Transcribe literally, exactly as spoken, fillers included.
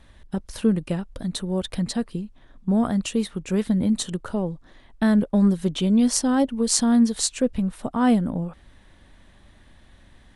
Up through the Gap and toward Kentucky, more entries were driven into the coal, and on the Virginia side were signs of stripping for iron ore.